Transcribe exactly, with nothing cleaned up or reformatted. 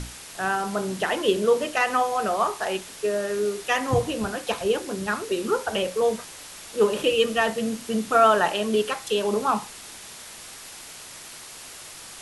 à, mình trải nghiệm luôn cái cano nữa. Tại uh, cano khi mà nó chạy á, mình ngắm biển rất là đẹp luôn. Ví dụ khi em ra Vin, Vinpearl là em đi cáp treo đúng không,